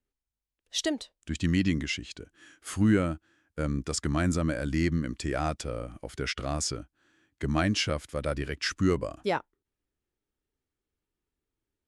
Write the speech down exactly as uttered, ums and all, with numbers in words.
Stimmt. Durch die Mediengeschichte. Früher ähm, das gemeinsame Erleben im Theater, auf der Straße. Gemeinschaft war da direkt spürbar. Ja.